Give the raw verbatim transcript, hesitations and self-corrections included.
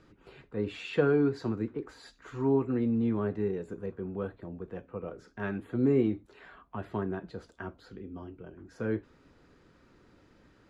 They show some of the extraordinary new ideas that they've been working on with their products. And for me, I find that just absolutely mind-blowing. So